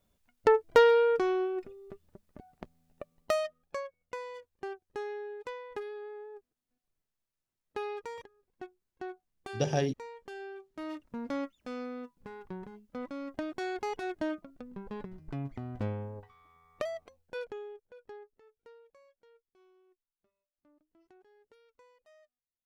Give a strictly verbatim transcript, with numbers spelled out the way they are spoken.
ده حقيقي.